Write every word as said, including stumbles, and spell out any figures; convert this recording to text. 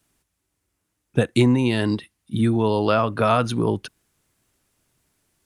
that in the end, you will allow God's will to